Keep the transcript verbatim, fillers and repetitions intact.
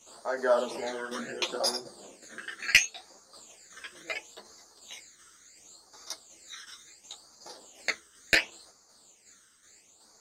I got us while we're in here, Calvin.